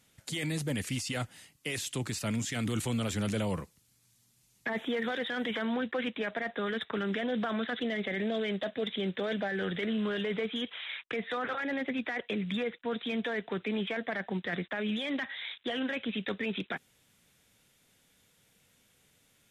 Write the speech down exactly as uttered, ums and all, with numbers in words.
¿Quiénes beneficia esto que está anunciando el Fondo Nacional del Ahorro? Así es, Jorge, es una noticia muy positiva para todos los colombianos. Vamos a financiar el noventa por ciento del valor del inmueble, es decir, que solo van a necesitar el diez por ciento de cuota inicial para comprar esta vivienda, y hay un requisito principal.